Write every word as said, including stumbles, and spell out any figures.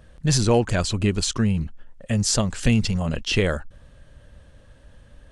Missus Oldcastle gave a scream and sunk fainting on a chair.